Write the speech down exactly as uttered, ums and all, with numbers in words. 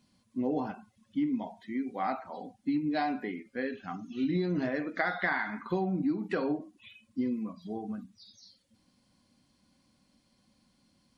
ngũ hành kim mộc thủy hỏa thổ, tim gan tỳ phế thận, liên hệ với cả càn khôn vũ trụ nhưng mà vô minh.